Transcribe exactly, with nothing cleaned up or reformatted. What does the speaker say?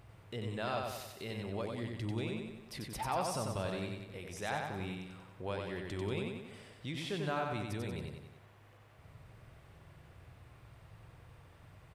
enough in what you're doing to tell somebody exactly what you're doing, you should not be doing it.